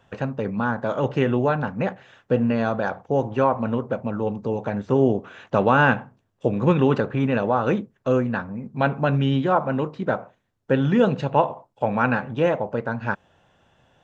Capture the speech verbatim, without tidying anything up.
อร์ชั่นเต็มมากแต่โอเครู้ว่าหนังเนี้ยเป็นแนวแบบพวกยอดมนุษย์แบบมารวมตัวกันสู้แต่ว่าผมก็เพิ่งรู้จากพี่เนี่ยแหละว่าเฮ้ยเออหนังมันมันมียอดมนุษย์ที่แบบเป็นเรื่องเฉพาะของมันอะแยกออกไปต่างหาก